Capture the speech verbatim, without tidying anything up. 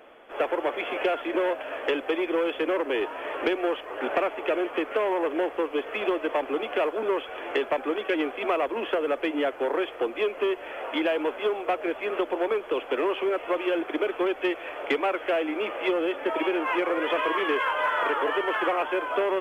La forma física, sino el peligro es enorme. Vemos prácticamente todos los mozos vestidos de pamplonica, algunos el pamplonica y encima la blusa de la peña correspondiente, y la emoción va creciendo por momentos, pero no suena todavía el primer cohete que marca el inicio de este primer encierro de los Sanfermines. Recordemos que van a ser toros